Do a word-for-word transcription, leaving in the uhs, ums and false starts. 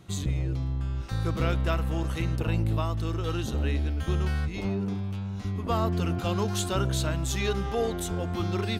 Zier, gebruik daarvoor geen drinkwater, er is regen genoeg hier. Water kan ook sterk zijn, zie een boot op een rivier.